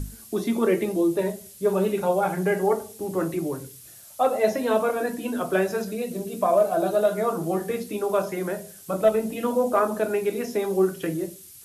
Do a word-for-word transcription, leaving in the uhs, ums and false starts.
उसी को रेटिंग बोलते हैं। ये वही लिखा हुआ है hundred volt to twenty volt. अब ऐसे यहाँ पर मैंने तीन अप्लायंसेस लिए जिनकी पावर अलग अलग है और वोल्टेज तीनों का सेम है, मतलब इन तीनों को काम करने के लिए सेम वोल्ट चाहिए।